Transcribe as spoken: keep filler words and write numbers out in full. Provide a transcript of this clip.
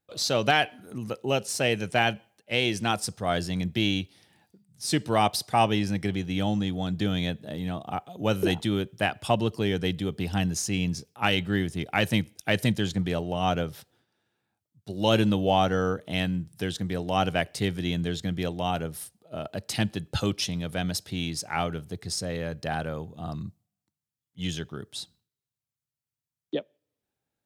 So that, let's say that that A is not surprising, and B, Super Ops probably isn't going to be the only one doing it. You know, uh, whether yeah. they do it that publicly or they do it behind the scenes. I agree with you. I think I think there's going to be a lot of blood in the water, and there's going to be a lot of activity, and there's going to be a lot of uh, attempted poaching of M S Ps out of the Kaseya Datto um, user groups. Yep.